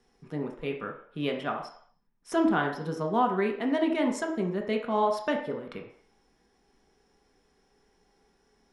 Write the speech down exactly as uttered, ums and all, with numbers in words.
Something with paper, he and Joss. Sometimes it is a lottery, and then again something that they call speculating.